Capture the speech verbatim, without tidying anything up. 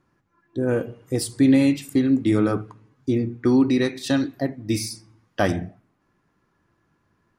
The espionage film developed in two directions at this time.